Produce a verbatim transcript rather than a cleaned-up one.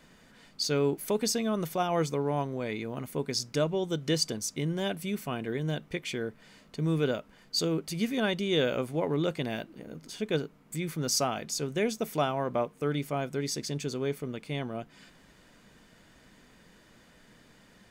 So focusing on the flowers the wrong way, you want to focus double the distance in that viewfinder, in that picture, to move it up. So to give you an idea of what we're looking at, let's take a view from the side. So there's the flower about thirty-five, thirty-six inches away from the camera.